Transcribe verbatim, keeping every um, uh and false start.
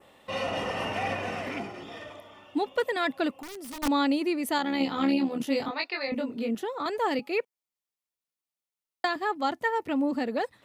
முப்பது நாட்களுக்குள் ஜூமா நீதி விசாரணை ஆணையம் ஒன்றை அமைக்க வேண்டும் என்று அந்த அறிக்கை வர்த்தக பிரமுகர்கள்